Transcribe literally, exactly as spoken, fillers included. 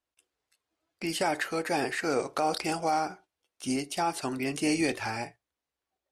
地下车站设有高天花及夹层连接月台。